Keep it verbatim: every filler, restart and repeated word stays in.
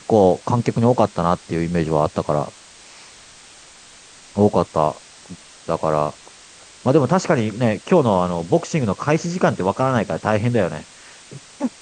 構観客に多かったなっていうイメージはあったから、多かった。だから、まあでも確かにね、今日のあの、ボクシングの開始時間ってわからないから大変だよね。